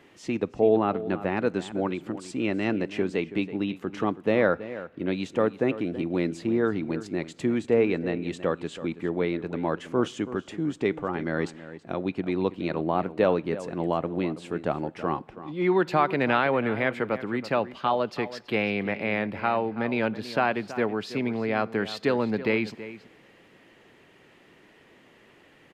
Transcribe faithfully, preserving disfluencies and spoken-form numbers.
See the poll out of Nevada this morning from C N N that shows a big lead for Trump there. You know, you start thinking he wins here, he wins next Tuesday, and then you start to sweep your way into the March first Super Tuesday primaries. Uh, we could be looking at a lot of delegates and a lot of wins for Donald Trump. You were talking in Iowa, New Hampshire about the retail politics game and how many undecideds there were seemingly out there still in the days.